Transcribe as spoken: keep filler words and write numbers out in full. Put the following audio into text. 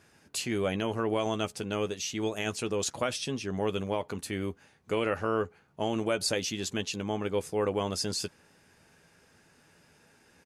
to. I know her well enough to know that she will answer those questions. You're more than welcome to go to her own website. She just mentioned a moment ago, Florida Wellness Institute.